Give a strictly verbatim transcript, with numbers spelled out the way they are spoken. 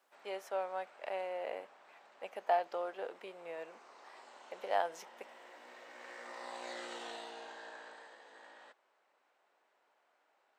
diye sormak e, ne kadar doğru bilmiyorum. Birazcık da